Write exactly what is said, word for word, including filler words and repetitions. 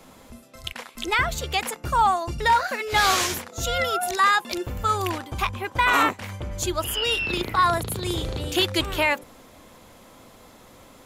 Now she gets a cold. Blow her nose. She needs love and food. Pet her back. She will sweetly fall asleep. Take good care of